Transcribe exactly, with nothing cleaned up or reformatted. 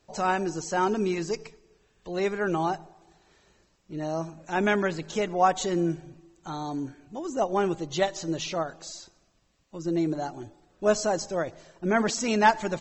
time is the sound of music, believe it or not. You know, I remember as a kid watching, um, what was that one with the Jets and the Sharks? What was the name of that one? West Side Story. I remember seeing that for the